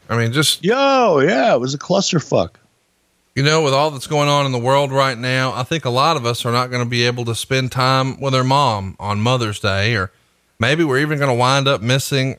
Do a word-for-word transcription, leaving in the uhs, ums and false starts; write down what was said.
I mean, just yo, yeah, it was a clusterfuck. You know, with all that's going on in the world right now, I think a lot of us are not going to be able to spend time with our mom on Mother's Day, or maybe we're even going to wind up missing